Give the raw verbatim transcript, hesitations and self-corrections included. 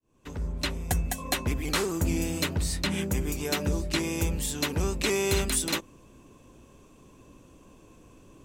Baby, no games. Baby girl, no games. So no games. So